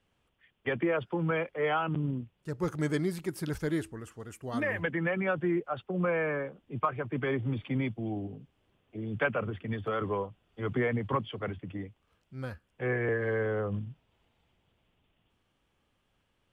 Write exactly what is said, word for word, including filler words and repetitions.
Γιατί ας πούμε εάν... Και που εκμηδενίζει και τις ελευθερίες πολλές φορές του άλλου. Ναι, με την έννοια ότι ας πούμε υπάρχει αυτή η περίφημη σκηνή που... η τέταρτη σκηνή στο έργο, η οποία είναι η πρώτη σοκαριστική. Ναι. Ε,